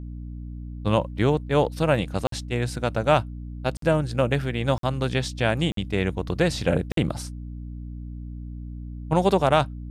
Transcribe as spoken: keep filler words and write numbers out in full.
その両手を空にかざしている姿が、タッチダウン時のレフェリーのハンドジェスチャーに似ていることで知られています。このことから、